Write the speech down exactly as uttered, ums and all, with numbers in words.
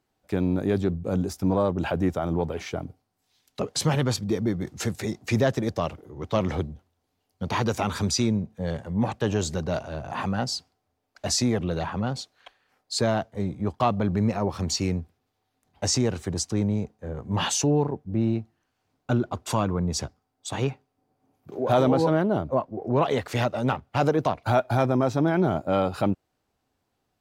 لكن يجب الاستمرار بالحديث عن الوضع الشامل. طب اسمح لي بس بدي في, في, في ذات الإطار وإطار الهدنة نتحدث عن خمسين محتجز لدى حماس، أسير لدى حماس، سيقابل بمئة وخمسين أسير فلسطيني محصور بالأطفال والنساء، صحيح؟ هذا ما سمعناه. ورأيك في هذا؟ نعم هذا الإطار. هذا ما سمعناه.